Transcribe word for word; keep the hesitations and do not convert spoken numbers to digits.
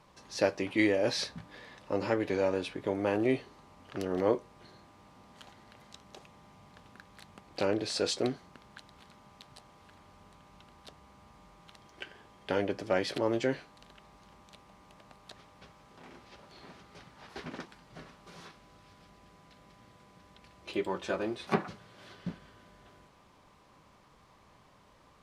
set the U S, and how we do that is we go menu on the remote, down to system, down to device manager, keyboard settings,